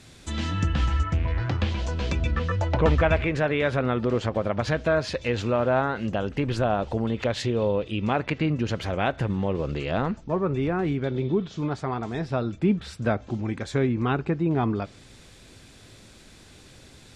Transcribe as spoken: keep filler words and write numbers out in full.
Com cada quinze dies en el Duros a quatre pessetes, és l'hora del tips de comunicació i màrqueting. Josep Salvat, molt bon dia. Molt bon dia i benvinguts una setmana més al tips de comunicació i màrqueting amb la...